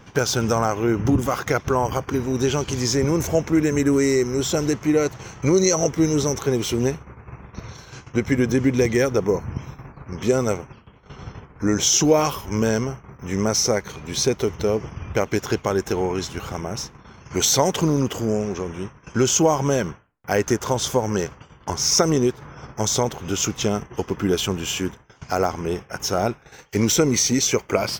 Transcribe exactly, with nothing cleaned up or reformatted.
Personne dans la rue, boulevard Kaplan, rappelez-vous, des gens qui disaient « Nous ne ferons plus les Milouïm, nous sommes des pilotes, nous n'irons plus nous entraîner », vous vous souvenez? Depuis le début de la guerre, d'abord, bien avant, le soir même du massacre du sept octobre, perpétré par les terroristes du Hamas, le centre où nous nous trouvons aujourd'hui, le soir même, a été transformé en cinq minutes en centre de soutien aux populations du Sud, à l'armée, à Tsahal. Et nous sommes ici, sur place,